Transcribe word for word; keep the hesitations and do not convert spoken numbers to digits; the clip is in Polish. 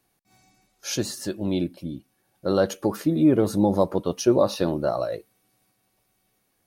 "Wszyscy umilkli, lecz po chwili rozmowa potoczyła się dalej."